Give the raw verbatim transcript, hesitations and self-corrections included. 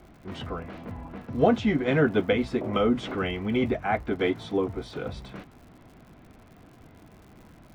screen. Once you've entered the basic mode screen, we need to activate Slope Assist.